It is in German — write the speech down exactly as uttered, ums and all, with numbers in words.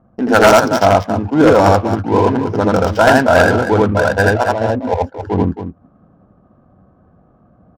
Hinterlassenschaften früherer Kulturen, insbesondere Steinbeile, wurden bei Feldarbeiten oft gefunden.